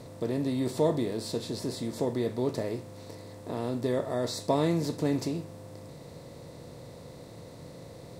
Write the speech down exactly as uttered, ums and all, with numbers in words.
But in the euphorbias, such as this Euphorbia botae, uh, there are spines aplenty,